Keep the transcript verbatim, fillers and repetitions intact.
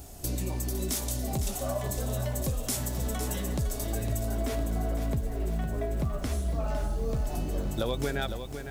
लवक मैंने आप